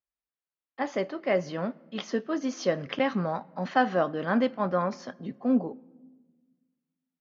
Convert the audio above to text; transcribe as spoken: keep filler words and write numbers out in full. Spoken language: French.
À cette occasion, il se positionne clairement en faveur de l'indépendance du Congo.